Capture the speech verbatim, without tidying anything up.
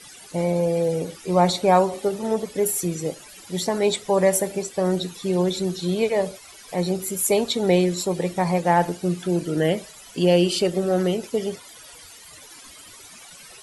É, eu acho que é algo que todo mundo precisa, justamente por essa questão de que hoje em dia a gente se sente meio sobrecarregado com tudo, né? E aí chega um momento que a gente